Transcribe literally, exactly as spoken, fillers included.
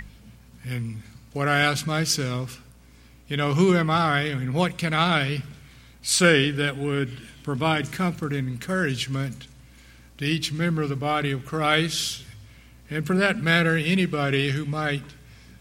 And what I ask myself, you know, who am I and what can I say that would provide comfort and encouragement to each member of the body of Christ, and for that matter, anybody who might